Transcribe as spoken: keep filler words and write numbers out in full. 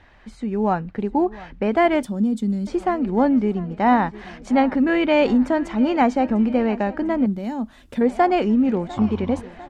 수 요원 그리고 메달을 전해주는 시상 요원들입니다. 지난 금요일에 인천 장인 아시아 경기대회가 끝났는데요. 결산의 의미로 준비를 했습니다.